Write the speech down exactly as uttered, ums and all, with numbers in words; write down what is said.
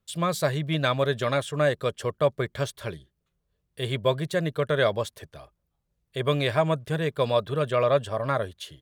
ସୁକ୍ମା ସାହିବୀ ନାମରେ ଜଣାଶୁଣା ଏକ ଛୋଟ ପୀଠସ୍ଥଳୀ ଏହି ବଗିଚା ନିକଟରେ ଅବସ୍ଥିତ, ଏବଂ ଏହା ମଧ୍ୟରେ ଏକ ମଧୁର ଜଳର ଝରଣା ରହିଛି ।